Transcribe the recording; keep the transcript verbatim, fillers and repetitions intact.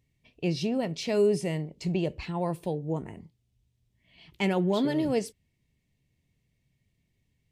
is you have chosen to be a powerful woman. And a woman sure. who is